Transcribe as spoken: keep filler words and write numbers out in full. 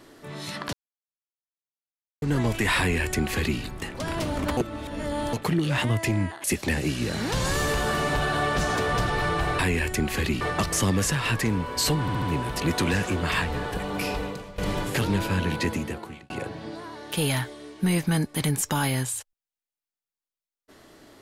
نمط حياة فريد، وكل لحظة استثنائية. حياة فريد، أقصى مساحة صممت لتلائم حياتك. كرنفال الجديدة كليا. Kia, movement that inspires.